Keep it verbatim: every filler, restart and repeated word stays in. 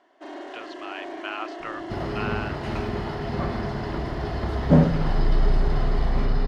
Does my master command?